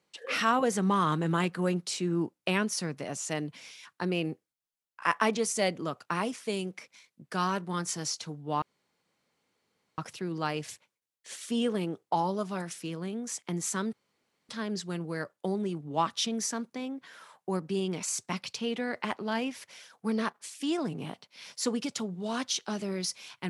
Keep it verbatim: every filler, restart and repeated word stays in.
how as a mom am I going to answer this? And I mean, I, I just said, look, I think God wants us to walk, walk through life feeling all of our feelings. And sometimes when we're only watching something or being a spectator at life, we're not feeling it. So we get to watch others and